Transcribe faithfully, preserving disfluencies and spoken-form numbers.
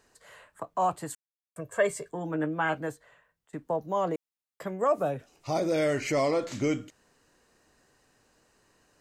for artists from Tracy Ullman and Madness to Bob Marley. Come Robbo. Hi there, Charlotte. Good